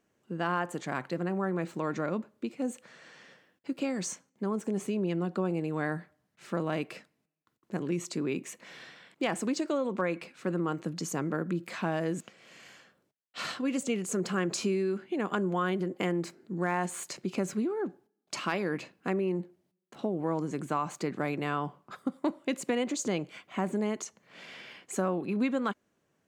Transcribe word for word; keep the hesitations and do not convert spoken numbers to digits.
That's attractive. And I'm wearing my floordrobe because who cares? No one's going to see me. I'm not going anywhere for like at least two weeks. Yeah, so we took a little break for the month of December because we just needed some time to, you know, unwind and, and rest because we were tired. I mean, the whole world is exhausted right now. It's been interesting, hasn't it? So we've been lucky.